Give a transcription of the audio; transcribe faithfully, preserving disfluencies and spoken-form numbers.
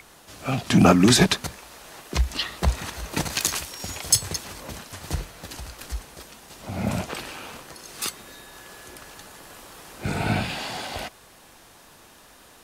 Do not lose it.